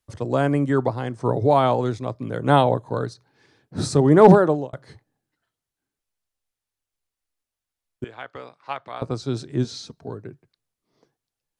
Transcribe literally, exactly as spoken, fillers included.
left a landing gear behind for a while. There's nothing there now, of course. So we know where to look. The hypo hypothesis is supported.